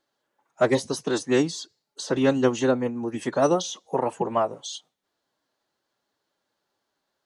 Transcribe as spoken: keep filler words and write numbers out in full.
Aquestes tres lleis serien lleugerament modificades o reformades.